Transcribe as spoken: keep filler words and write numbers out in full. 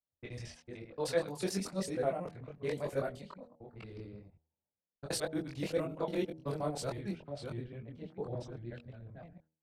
Este, o sea, ustedes sí conocen de la por ejemplo, y hay fuera de México, o que dijeron, ok, nos vamos a vivir, vamos a vivir en México, vamos a vivir en Alemania.